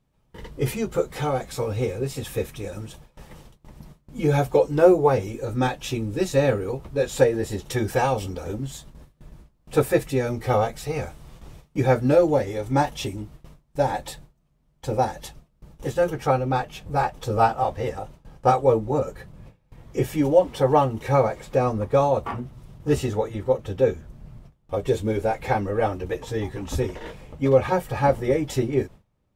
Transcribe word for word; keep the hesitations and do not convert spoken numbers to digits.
If you put coax on here, this is fifty ohms, you have got no way of matching this aerial, let's say this is two thousand ohms, to fifty ohm coax here. You have no way of matching that to that. It's no good trying to match that to that up here. That won't work. If you want to run coax down the garden, this is what you've got to do. I've just moved that camera around a bit so you can see. You will have to have the A T U